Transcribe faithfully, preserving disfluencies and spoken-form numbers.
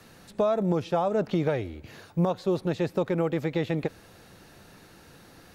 पर मुशावरत की गई। मखसूस नशिस्तों के नोटिफिकेशन के